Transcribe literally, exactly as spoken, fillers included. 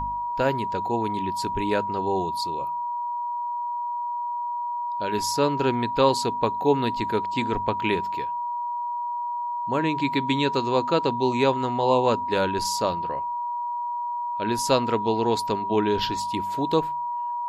Тани такого нелицеприятного отзыва. Алессандро метался по комнате, как тигр по клетке. Маленький кабинет адвоката был явно маловат для Алессандро. Алессандро был ростом более шести футов,